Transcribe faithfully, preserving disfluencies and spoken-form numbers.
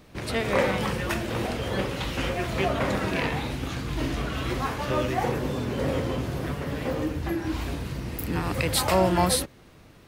Turn. Now it's almost